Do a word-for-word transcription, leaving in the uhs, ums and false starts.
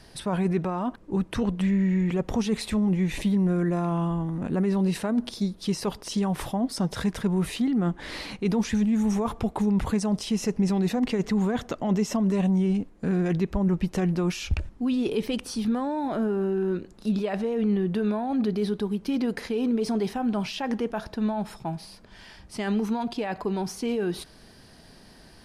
Soirée débat autour de la projection du film La, La Maison des Femmes qui, qui est sorti en France, un très très beau film, et donc je suis venue vous voir pour que vous me présentiez cette Maison des Femmes qui a été ouverte en décembre dernier. Euh, elle dépend de l'hôpital d'Auch. Oui, effectivement, euh, il y avait une demande des autorités de créer une Maison des Femmes dans chaque département en France. C'est un mouvement qui a commencé... Euh,